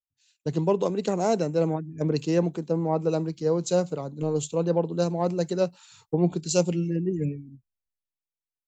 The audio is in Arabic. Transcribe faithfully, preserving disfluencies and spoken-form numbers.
لكن برضه أمريكا إحنا عادي عندنا المعادلة الأمريكية، ممكن تعمل المعادلة الأمريكية وتسافر، عندنا أستراليا برضه ليها معادلة كده وممكن تسافر ل ليها يعني.